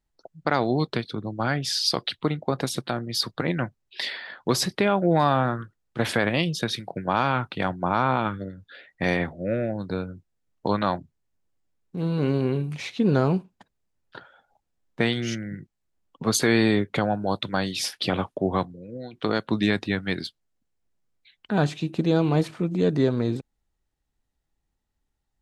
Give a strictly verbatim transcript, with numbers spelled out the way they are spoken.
comprar outra e tudo mais. Só que por enquanto essa tá me suprindo. Você tem alguma preferência assim com marca, Yamaha, é, Honda ou não? Hum, acho que não. Tem. Você quer uma moto mais que ela corra muito ou é pro dia a dia mesmo? Acho que queria mais pro dia a dia mesmo.